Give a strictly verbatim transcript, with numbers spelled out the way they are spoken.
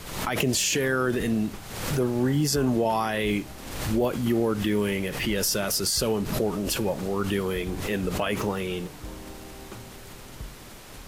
I can share in the reason why what you're doing at P S S is so important to what we're doing in the bike lane.